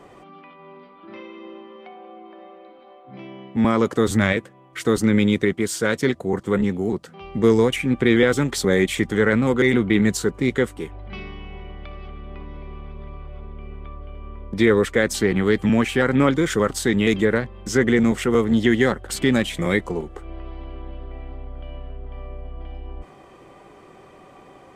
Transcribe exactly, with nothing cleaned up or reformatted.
Мало кто знает, что знаменитый писатель Курт Воннегут был очень привязан к своей четвероногой любимице тыковке. Девушка оценивает мощь Арнольда Шварценеггера, заглянувшего в нью-йоркский ночной клуб.